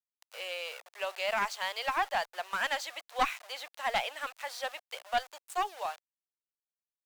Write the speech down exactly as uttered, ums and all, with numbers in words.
إيه بلوجر عشان العدد. لما انا جبت وحدة جبتها لانها محجبة بتقبل تتصور.